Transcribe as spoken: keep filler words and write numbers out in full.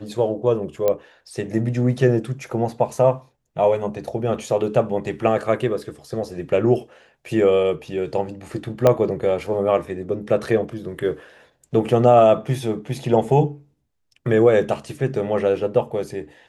soir ou quoi, donc tu vois, c'est le début du week-end et tout, tu commences par ça. Ah ouais, non, t'es trop bien, tu sors de table, bon, t'es plein à craquer parce que forcément, c'est des plats lourds, puis, euh, puis euh, t'as envie de bouffer tout le plat, quoi. Donc, euh, je vois ma mère, elle fait des bonnes plâtrées en plus, donc euh, donc il y en a plus, euh, plus qu'il en faut. Mais ouais, tartiflette, moi j'a- j'adore quoi. C'est